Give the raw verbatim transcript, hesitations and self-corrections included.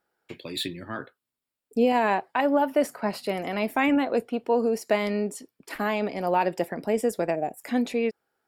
place in your heart? Yeah, I love this question. And I find that with people who spend time in a lot of different places, whether that's countries,